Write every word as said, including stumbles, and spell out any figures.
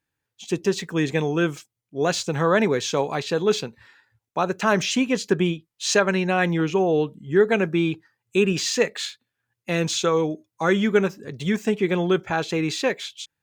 statistically is going to live less than her anyway. So I said, listen, by the time she gets to be seventy-nine years old, you're going to be eighty-six. And so are you going to, do you think you're going to live past eighty-six?